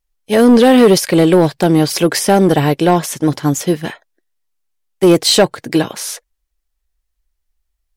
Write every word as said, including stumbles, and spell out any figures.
Jag undrar hur det skulle låta om jag slog sönder det här glaset mot hans huvud. Det är ett tjockt glas.